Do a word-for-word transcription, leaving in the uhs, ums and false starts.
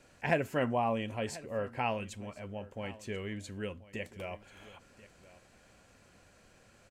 I had a friend Wally in high school or college at one point too. He was a real dick though.